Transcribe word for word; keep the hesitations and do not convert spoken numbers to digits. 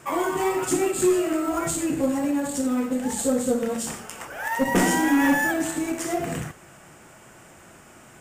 I want to thank Trixie and Roxy for having us tonight. Thank you so, so much. Especially my first gig trip.